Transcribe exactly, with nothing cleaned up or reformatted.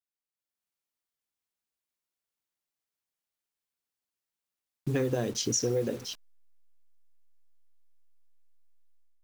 Verdade, isso é verdade.